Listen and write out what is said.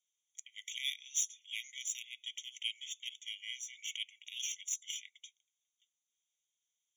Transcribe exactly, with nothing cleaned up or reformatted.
Wie klar ist, Langeser hat die Tochter nicht nach Theresienstadt und Auschwitz geschickt.